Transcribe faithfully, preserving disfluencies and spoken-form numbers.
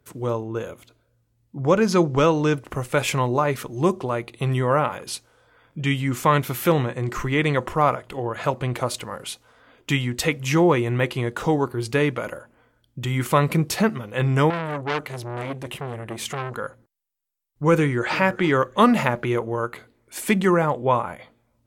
well-lived. What does a well-lived professional life look like in your eyes? Do you find fulfillment in creating a product or helping customers? Do you take joy in making a coworker's day better? Do you find contentment in knowing your work has made the community stronger? Whether you're happy or unhappy at work, figure out why.